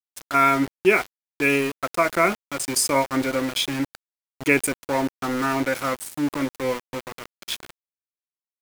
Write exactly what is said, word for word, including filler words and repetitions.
um, yeah, the attacker, as you saw on the other machine, gets a prompt, and now they have full control over the machine.